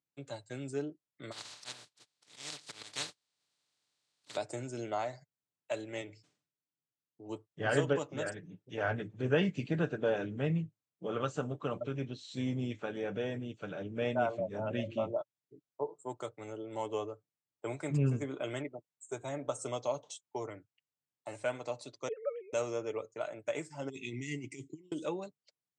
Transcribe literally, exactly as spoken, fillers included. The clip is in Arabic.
أنت هتنزل مع فهتنزل معاه ألماني وت يعني ب وضبّط نفسك يعني يعني بدايتي كده تبقى ألماني والّا مثلًا ممكن أبتدي بالصيني، فالياباني، لا، فالألماني، لا، لا، لا، لا، فالأمريكي؟ لأ، ف فُكّك من الموضوع ده، أنت ممكن تبتدي إمم. بالألماني بس فاهم، بس ما تقعدش تقارن، يعني فاهم ما تقعدش تقارن ده وده دلوقتي، لأ أنت افهم الألماني ككُلّ الأول